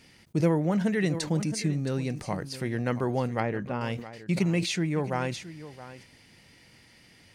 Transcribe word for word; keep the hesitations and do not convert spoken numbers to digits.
With over one hundred twenty-two million parts for your number one ride or die, you can make sure your ride